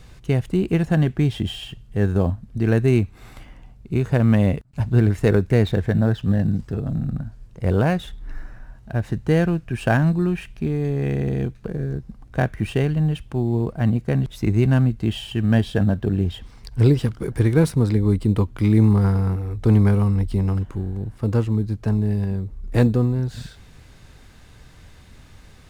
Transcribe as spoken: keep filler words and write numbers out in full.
Και αυτοί ήρθαν επίσης εδώ. Δηλαδή είχαμε απελευθερωτές αφενός με τον Ελλάς, αφετέρου τους Άγγλους και ε, κάποιους Έλληνες που ανήκαν στη δύναμη της Μέσης Ανατολής. Αλήθεια, περιγράστε μας λίγο εκείνο το κλίμα των ημερών εκείνων που φαντάζομαι ότι ήταν έντονες.